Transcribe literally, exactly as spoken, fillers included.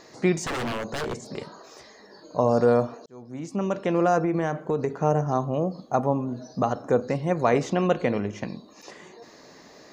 Speed से लेना होता है इसलिए। और जो बीस नंबर कैनुला अभी मैं आपको दिखा रहा हूँ, अब हम बात करते हैं बाईस नंबर कैनुलेशन।